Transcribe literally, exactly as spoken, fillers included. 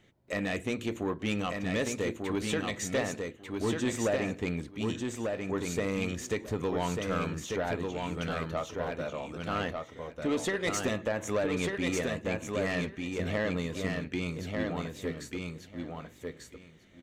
And I think if we're being optimistic we're to a certain extent, to a we're just extent, letting things be. We're just letting we're things saying be. Stick to the long-term strategy. You and I talk about that all the time. To a certain extent, that's letting it be. And I think again, inherently as human beings, inherently as human beings, we want to fix the